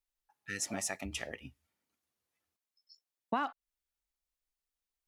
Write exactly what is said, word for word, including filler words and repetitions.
as my second charity. Wow.